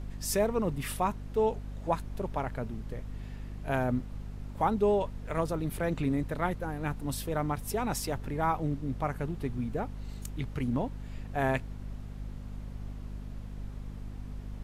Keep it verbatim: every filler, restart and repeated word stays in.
servono di fatto quattro paracadute. Um, quando Rosalind Franklin entrerà in atmosfera marziana si aprirà un, un paracadute guida, il primo, eh,